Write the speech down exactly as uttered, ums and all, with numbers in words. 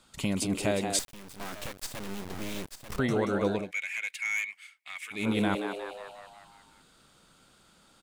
cans and kegs. Uh, kegs tend to need to be pre-ordered a little bit ahead of time uh, for the Indianapolis.